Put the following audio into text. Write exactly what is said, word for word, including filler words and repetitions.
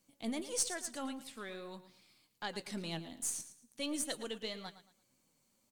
And then he starts going through uh, the commandments, things that would have been like